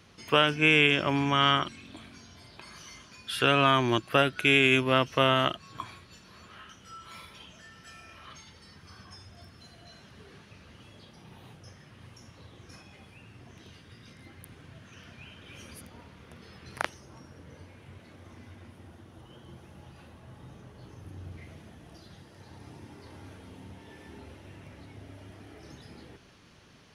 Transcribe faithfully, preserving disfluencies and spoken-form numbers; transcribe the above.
pagi emak, selamat pagi bapak.